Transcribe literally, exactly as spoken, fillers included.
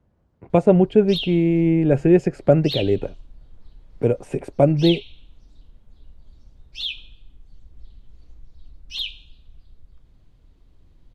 Pasa mucho de que la serie se expande caleta, pero se expande.